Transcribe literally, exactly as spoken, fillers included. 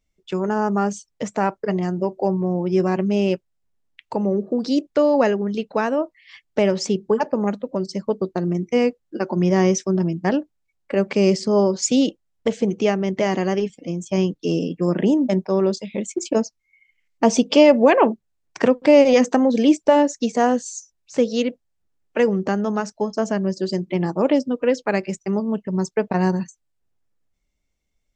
Yo nada más estaba planeando como llevarme como un juguito o algún licuado, pero sí, voy a tomar tu consejo totalmente. La comida es fundamental. Creo que eso sí, definitivamente hará la diferencia en que yo rinda en todos los ejercicios. Así que bueno, creo que ya estamos listas. Quizás seguir preguntando más cosas a nuestros entrenadores, ¿no crees? Para que estemos mucho más preparadas.